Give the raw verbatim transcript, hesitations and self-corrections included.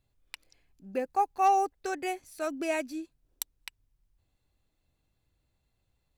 Gbe kɔkɔwo to ɖe sɔgbea dzi.